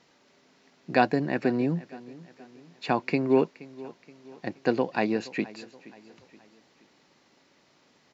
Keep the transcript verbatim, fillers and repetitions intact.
Garden Avenue Cheow Keng Road and Telok Ayer Street